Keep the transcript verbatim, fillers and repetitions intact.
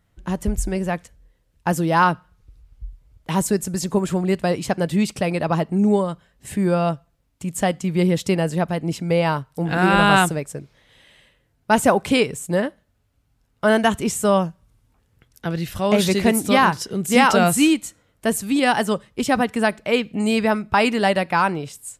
hat Tim zu mir gesagt, also ja, hast du jetzt ein bisschen komisch formuliert, weil ich habe natürlich Kleingeld, aber halt nur für die Zeit, die wir hier stehen. Also ich habe halt nicht mehr, um ah. immer noch was zu wechseln. Was ja okay ist, ne? Und dann dachte ich so, aber die Frau ey, steht können, jetzt dort ja, und, und sieht ja, das. Ja, und sieht, dass wir, also ich habe halt gesagt, ey, nee, wir haben beide leider gar nichts.